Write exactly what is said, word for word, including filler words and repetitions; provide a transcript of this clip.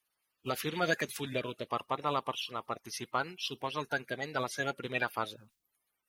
La firma d'aquest full de ruta per part de la persona participant suposa el tancament de la seva primera fase.